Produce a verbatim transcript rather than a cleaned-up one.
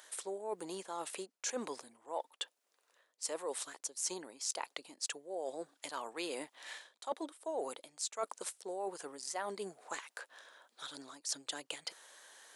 floor beneath our feet trembled and rocked. Several flats of scenery stacked against a wall at our rear toppled forward and struck the floor with a resounding whack, not unlike some gigantic...